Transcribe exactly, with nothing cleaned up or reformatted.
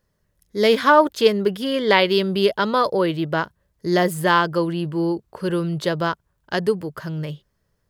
ꯂꯩꯍꯥꯎ ꯆꯦꯟꯕꯒꯤ ꯂꯥꯏꯔꯦꯝꯕꯤ ꯑꯃ ꯑꯣꯏꯔꯤꯕ ꯂꯖꯖꯥ ꯒꯧꯔꯤꯕꯨ ꯈꯨꯔꯨꯝꯖꯕ ꯑꯗꯨꯕꯨ ꯈꯪꯅꯩ꯫